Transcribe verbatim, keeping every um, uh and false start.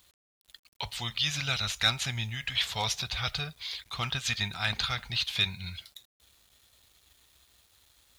Obwohl Gisela das ganze Menü durchforstet hatte, konnte sie den Eintrag nicht finden.